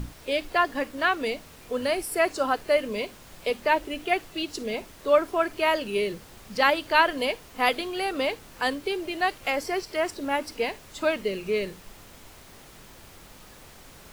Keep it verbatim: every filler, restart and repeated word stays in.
एकटा घटना मे उन्नैस सए चौहत्तरि मे एकटा क्रिकेट पिच मे तोड़फोड़ कयल गेल, जाहि कारणे हेडिंग्ले मे अंतिम दिनक एशेज टेस्ट मैचकेँ छोड़ि देल गेल।